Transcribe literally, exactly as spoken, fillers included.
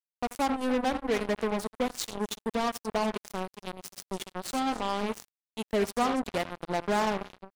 but suddenly remembering that there was a question which he could ask without exciting any suspicion or surmise, he faced round again on the Lagrange,